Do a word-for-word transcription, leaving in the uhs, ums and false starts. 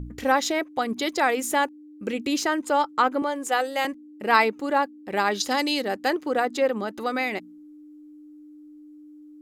अठराशें पंचेचाळीसांत ब्रिटिशांचो आगमन जाल्ल्यान रायपूराक राजधानी रतनपूराचेर म्हत्व मेळ्ळें.